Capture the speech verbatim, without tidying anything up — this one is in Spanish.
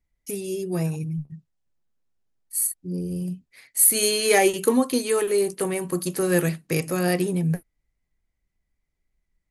Sí, bueno. Sí, sí, ahí como que yo le tomé un poquito de respeto a Darín en